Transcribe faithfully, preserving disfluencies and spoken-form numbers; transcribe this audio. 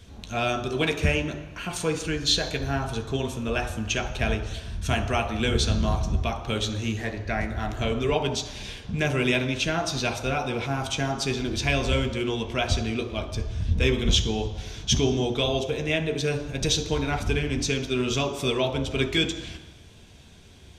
Um, but the winner came halfway through the second half as a corner from the left from Jack Kelly found Bradley Lewis unmarked at the back post, and he headed down and home. The Robins never really had any chances after that. They were half chances, and it was Hales Owen doing all the pressing, who looked like to, they were going to score score more goals. But in the end, it was a, a disappointing afternoon in terms of the result for the Robins, but a good